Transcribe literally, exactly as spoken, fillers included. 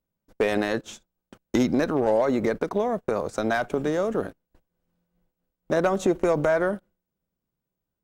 spinach, eating it raw, you get the chlorophyll. It's a natural deodorant. Now, don't you feel better?